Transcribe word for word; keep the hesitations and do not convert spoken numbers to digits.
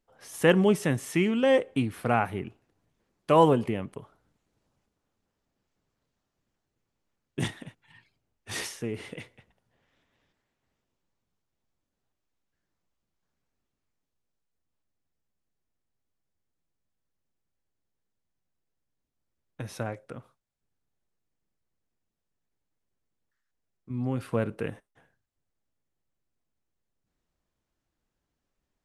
Ser muy sensible y frágil todo el tiempo. Sí. Exacto. Muy fuerte.